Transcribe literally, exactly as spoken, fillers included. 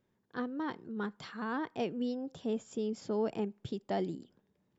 Ahmad Mattar Edwin Tessensohn and Peter Lee